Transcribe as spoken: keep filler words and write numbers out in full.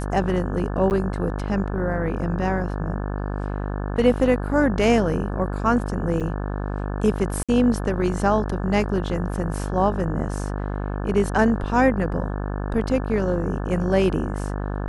evidently owing to a temporary embarrassment. But if it occurred daily or constantly, if it seems the result of negligence and slovenness, it is unpardonable, particularly in ladies,